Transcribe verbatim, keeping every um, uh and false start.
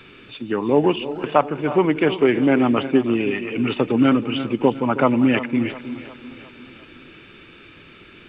γεωλόγος. Θα απευθυνθούμε και στο ΙΓΜΕ να μας στείλει εμπεριστατωμένο περιστατικό που να κάνω μια εκτίμηση